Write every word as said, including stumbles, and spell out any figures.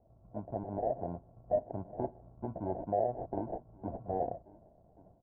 We can imagine that can fit into a small space with ball.